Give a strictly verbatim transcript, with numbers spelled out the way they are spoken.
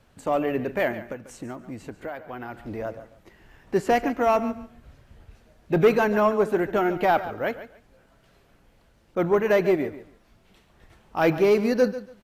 It's already the parent, but it's, you know, you subtract one out from the other. The second problem, the big unknown was the return on capital, right? But what did I give you? I gave you the